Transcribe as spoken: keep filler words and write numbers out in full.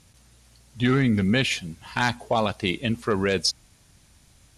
During the mission, high-quality infrared